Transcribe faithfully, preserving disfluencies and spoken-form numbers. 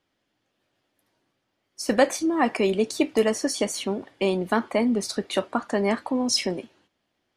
Ce bâtiment accueille l'équipe de l'association et une vingtaine de structures partenaires conventionnées.